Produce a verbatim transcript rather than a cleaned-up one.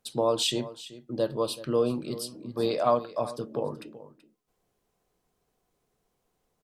small ship that was plowing its way out of the port.